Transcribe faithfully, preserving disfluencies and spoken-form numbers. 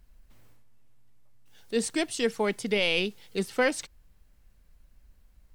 The scripture for today is First